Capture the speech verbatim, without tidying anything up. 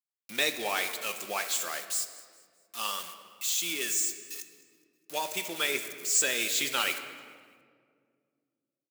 Meg White of the White Stripes. Um, she is, while people may say she's not a